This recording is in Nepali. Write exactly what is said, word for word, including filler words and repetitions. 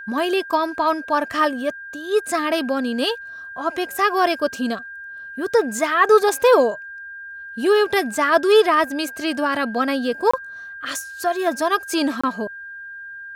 मैले कम्पाउन्ड पर्खाल यति चाँडै बनिने अपेक्षा गरेको थिइनँ! यो त जादु जस्तै हो! यो एउटा जादुई राजमिस्त्रीद्वारा बनाइएको आश्चर्यजनक चिह्न हो।